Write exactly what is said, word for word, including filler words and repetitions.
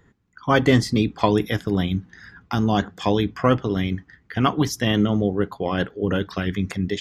High-density polyethylene, unlike polypropylene, cannot withstand normal required autoclaving conditions.